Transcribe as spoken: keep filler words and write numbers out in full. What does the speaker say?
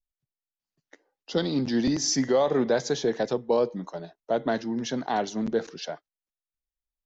چون اینجوری سیگار رو دست شرکت‌ها باد میکنه، بعد مجبور میشن ارزون بفروشن.